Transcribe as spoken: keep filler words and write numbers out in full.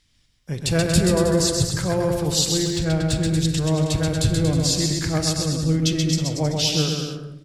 A tattoo artist with colorful sleeve tattoos draw a tattoo on a seated customer in blue jeans and a white shirt.